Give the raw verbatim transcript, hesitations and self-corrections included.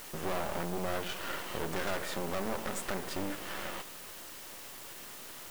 voit en image des réactions vraiment instinctives.